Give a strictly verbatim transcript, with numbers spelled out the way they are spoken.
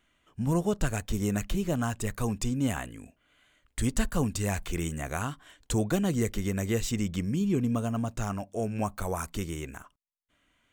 Mũrogotaga kĩgĩna kĩigana atĩa kaunti-inĩ yanyu? Twĩta kaunti ya Kirinyaga tũnganagia kĩgĩna gĩa ciringi mirioni magana matano o mwaka wa kĩgĩna.